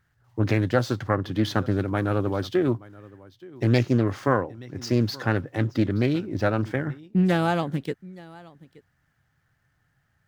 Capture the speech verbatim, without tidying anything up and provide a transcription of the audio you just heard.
or getting the Justice Department to do something that it might not otherwise do, and making the referral. It seems kind of empty to me. Is that unfair? No, I don't think it